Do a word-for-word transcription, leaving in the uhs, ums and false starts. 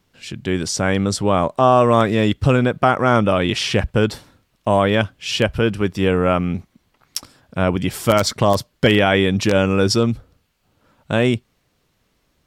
Should do the same as well. All right, yeah, you're pulling it back round, are you, Shepherd? Are you, Shepherd, with your um, uh, with your first class B A in journalism? Hey,